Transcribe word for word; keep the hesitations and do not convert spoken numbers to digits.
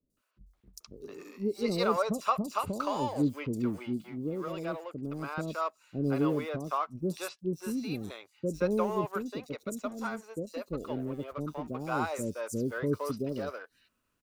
You you you know, know, it's tough, tough tough tough calls calls week week to to week. week. You You you really really gotta gotta look look at the at the matchup. matchup. I I know know we we had had talked talked just just this this evening, evening, said said don't don't overthink it, overthink but it, but sometimes sometimes it's it's difficult difficult when when you you have a have a clump of clump of guys guys that's that's very very close close together. together.